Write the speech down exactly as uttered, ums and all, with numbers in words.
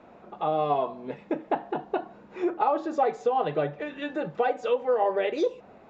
Um, I was just like Sonic, like, the fight's over already?